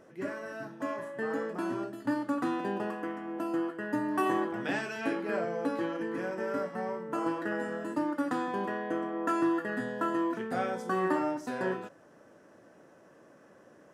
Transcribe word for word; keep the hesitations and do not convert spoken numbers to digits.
Get her off my mind. I met a girl, couldn't get her off my mind. She passed me by, said